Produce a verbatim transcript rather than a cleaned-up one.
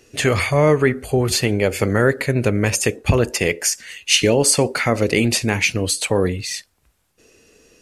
To her reporting of American domestic politics, she also covered international stories.